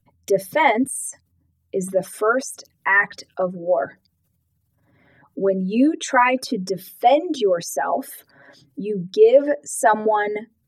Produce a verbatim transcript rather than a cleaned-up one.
Defense is the first act of war. When you try to defend yourself, you give someone